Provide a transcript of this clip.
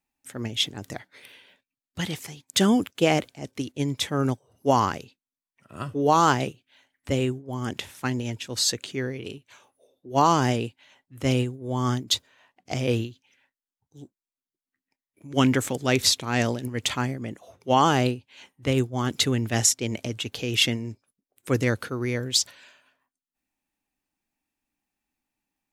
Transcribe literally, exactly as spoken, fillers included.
information out there. But if they don't get at the internal why, uh. why they want financial security, why they want a wonderful lifestyle in retirement, why they want to invest in education for their careers,